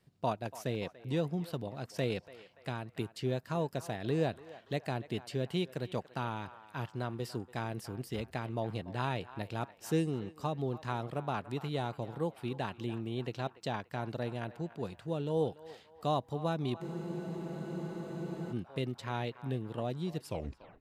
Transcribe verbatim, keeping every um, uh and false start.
ปอดอักเสบเยื่อหุ้มสมองอักเสบการติดเชื้อเข้ากระแสเลือดและการติดเชื้อที่กระจกตาอาจนำไปสู่การสูญเสียการมองเห็นได้นะครับซึ่งข้อมูลทางระบาดวิทยาของโรคฝีดาษลิงนี้นะครับจากการรายงานผู้ป่วยทั่วโลกก็พบว่ามีเป็นชายหนึ่งร้อยยี่สิบสอง